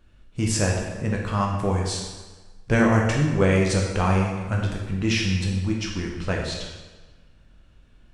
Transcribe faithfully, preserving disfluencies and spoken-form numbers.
he said in a calm voice. "There are two ways of dying under the conditions in which we're placed.